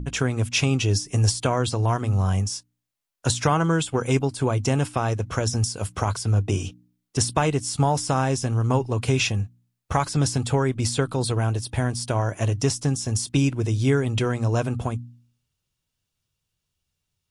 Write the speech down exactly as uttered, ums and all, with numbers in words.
monitoring of changes in the star's alarming lines, astronomers were able to identify the presence of Proxima b. Despite its small size and remote location, Proxima Centauri b circles around its parent star at a distance and speed with a year enduring eleven point